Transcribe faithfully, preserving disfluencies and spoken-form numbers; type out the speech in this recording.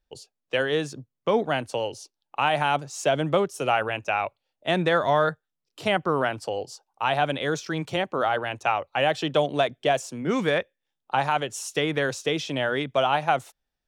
There is boat rentals. I have seven boats that I rent out. And there are camper rentals. I have an Airstream camper I rent out. I actually don't let guests move it. I have it stay there stationary, but I have